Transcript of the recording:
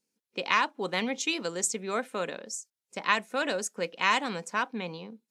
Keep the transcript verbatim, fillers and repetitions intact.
The app will then retrieve a list of your photos. To add photos, click Add on the top menu.